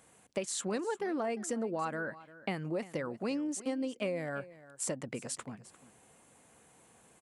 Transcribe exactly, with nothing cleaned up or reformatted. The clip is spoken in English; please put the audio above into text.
They swim with their legs in the water and with their wings in the air, said the biggest one.